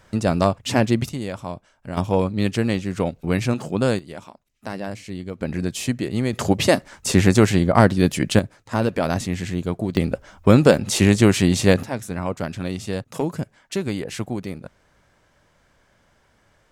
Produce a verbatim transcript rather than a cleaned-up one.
你讲到 ChatGPT 也好，然后 Midjourney 这种纹身图的也好，大家是一个本质的区别，因为图片其实就是一个 二 D 的矩阵，它的表达形式是一个固定的，文本其实就是一些 text 然后转成了一些 token， 这个也是固定的。